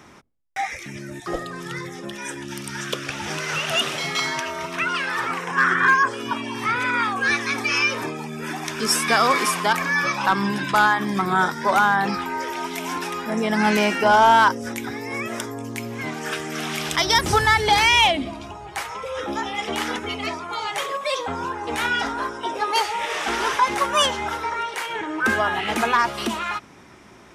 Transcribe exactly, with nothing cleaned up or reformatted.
Isda o, isda. Tamban, mga kuan. Lagyan ng halega. Ayan po nalin! Wala na balati.